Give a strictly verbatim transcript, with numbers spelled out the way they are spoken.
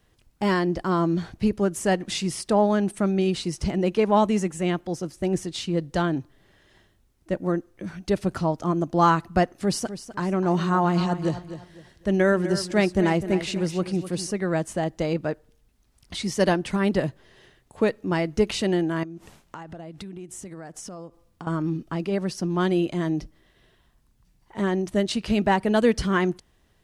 And um, people had said, she's stolen from me. She's t-, and they gave all these examples of things that she had done that were difficult on the block. But for, for I don't know how I had the, the nerve or the strength, and I think she was looking for cigarettes that day. But she said, I'm trying to quit my addiction, and I'm, I, but I do need cigarettes. So um, I gave her some money, and and then she came back another time.